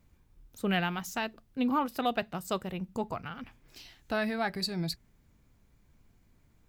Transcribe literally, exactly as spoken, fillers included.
sun elämässä? Et, niin kuin haluaisitko lopettaa sokerin kokonaan? Tämä on hyvä kysymys.